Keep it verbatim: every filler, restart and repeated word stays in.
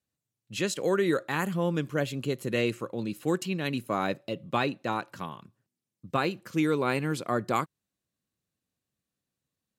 Just order your at-home impression kit today for only fourteen ninety-five at Byte dot com. Byte clear liners are doc-